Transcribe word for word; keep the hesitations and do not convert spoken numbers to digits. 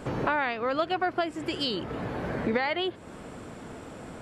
All right, we're looking for places to eat. You ready?